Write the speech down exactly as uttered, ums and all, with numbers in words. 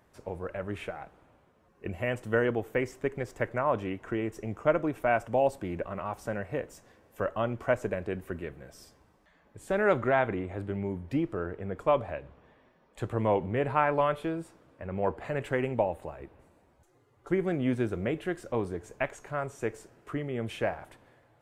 over every shot. Enhanced variable face thickness technology creates incredibly fast ball speed on off-center hits for unprecedented forgiveness. The center of gravity has been moved deeper in the club head to promote mid-high launches and a more penetrating ball flight. Cleveland uses a Matrix Ozix X-Con six premium shaft